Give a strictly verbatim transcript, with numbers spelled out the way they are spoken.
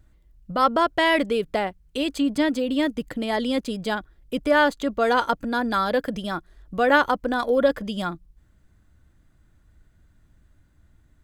बाबा भैड़ देवता ऐ एह् चीजां जेह्‌ड़ियां दिक्खने आह्‌लियां चीजां इतिहास च बड़ा अपना नांऽ रखदियां बड़ा अपना ओह् रखदियां